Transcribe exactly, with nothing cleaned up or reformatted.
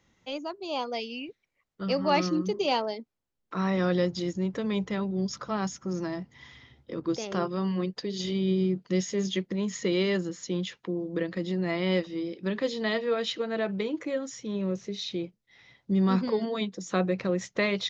a Isabela, e eu gosto muito Aham. dela. Ai, olha, a Disney também tem alguns clássicos, né? Eu Tem. gostava muito de desses de princesa, assim, tipo Branca de Neve. Branca de Neve eu acho que quando era bem criancinho eu assisti. Me marcou Uhum. muito, sabe? Aquela estética.